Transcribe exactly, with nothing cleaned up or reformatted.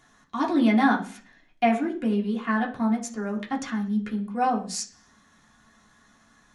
Oddly enough, every baby had upon its throat a tiny pink rose.